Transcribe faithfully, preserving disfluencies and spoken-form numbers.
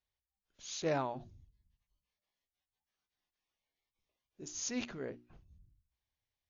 shall the secret